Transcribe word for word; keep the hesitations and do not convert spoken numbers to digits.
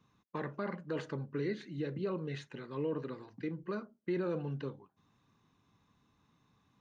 Per part dels templers hi havia el mestre de l'Orde del Temple, Pere de Montagut.